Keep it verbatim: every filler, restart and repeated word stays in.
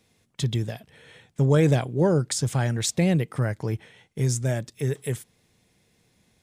to do that. The way that works, if I understand it correctly, is that if